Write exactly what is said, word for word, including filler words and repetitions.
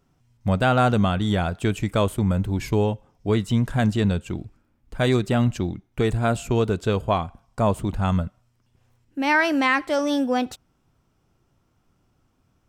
抹大拉的玛利亚就去告诉门徒说，我已经看见了主。他又将主对他说的这话告诉他们。Mary Magdalene went